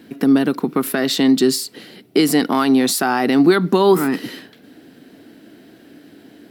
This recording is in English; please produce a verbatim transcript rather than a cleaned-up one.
The medical profession just isn't on your side. And we're both... Right.